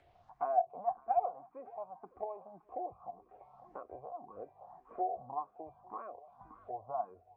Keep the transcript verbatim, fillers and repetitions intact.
Uh, yeah, apparently fish have a surprising poor tolerance, that was their word, for Brussels sprouts, although